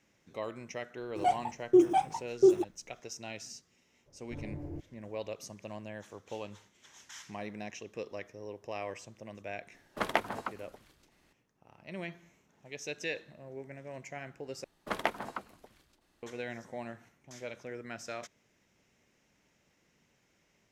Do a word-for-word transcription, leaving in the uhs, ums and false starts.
garden tractor or the lawn tractor, it says, and it's got this nice, so we can, you know, weld up something on there for pulling. Might even actually put like a little plow or something on the back. Hook it up. Uh, anyway, I guess that's it. Uh, we're gonna go and try and pull this out over there in our corner. Kind of got to clear the mess out.